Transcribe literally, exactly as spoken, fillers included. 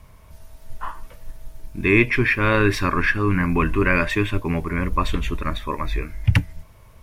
De hecho ya ha desarrollado una envoltura gaseosa como primer paso en su transformación.